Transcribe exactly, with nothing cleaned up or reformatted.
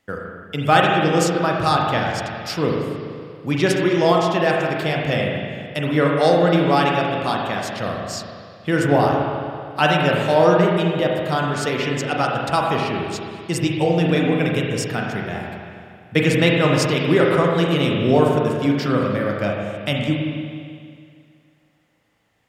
Inviting you to listen to my podcast, Truth. We just relaunched it after the campaign, and we are already riding up the podcast charts. Here's why. I think that hard, in-depth conversations about the tough issues is the only way we're going to get this country back. Because make no mistake, we are currently in a war for the future of America, and you